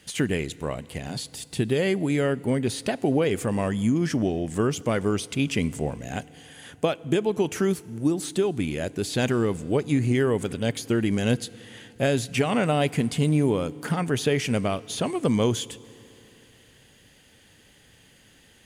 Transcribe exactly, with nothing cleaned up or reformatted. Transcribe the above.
Yesterday's broadcast. Today we are going to step away from our usual verse-by-verse teaching format, but biblical truth will still be at the center of what you hear over the next thirty minutes as John and I continue a conversation about some of the most